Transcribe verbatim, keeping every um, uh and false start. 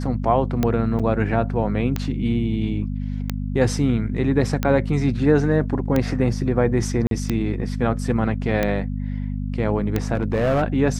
São Paulo, tô morando no Guarujá atualmente e, e assim, ele desce a cada quinze dias, né? Por coincidência, ele vai descer nesse, nesse final de semana que é, que é o aniversário dela. E assim,